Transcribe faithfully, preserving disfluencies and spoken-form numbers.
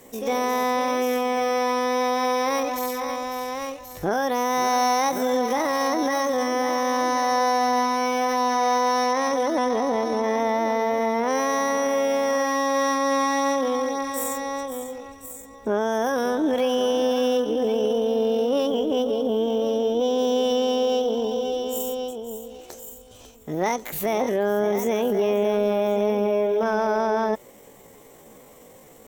رقص روزه ما